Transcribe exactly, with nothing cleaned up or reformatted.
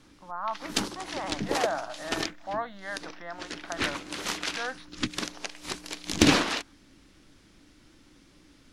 Wow, big decision. Yeah, and for a year the family kind of searched